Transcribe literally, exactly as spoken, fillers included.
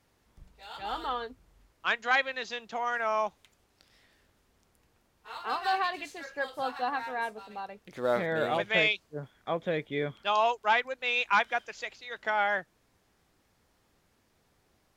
Come on. I'm driving this Intorno. I don't know how to get to the strip club, so I'll have to ride with somebody. You can ride Here, I'll with take me. You. I'll take you. No, ride with me. I've got the sexier car.